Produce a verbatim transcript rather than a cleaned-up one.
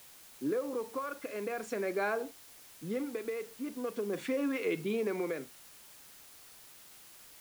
lewru korka e nder Sénégal yimɓe ɓe tiitnoto no feewi e diine mumen